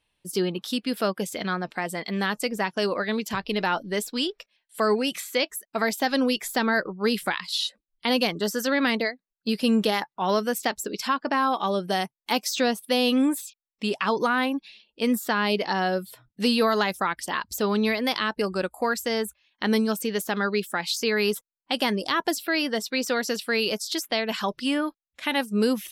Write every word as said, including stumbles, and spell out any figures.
is doing to keep you focused and on the present. And that's exactly what we're going to be talking about this week for week six of our seven-week summer refresh. And again, just as a reminder, you can get all of the steps that we talk about, all of the extra things, the outline inside of the Your Life Rocks app. So when you're in the app, you'll go to courses and then you'll see the summer refresh series. Again, the app is free. This resource is free. It's just there to help you kind of move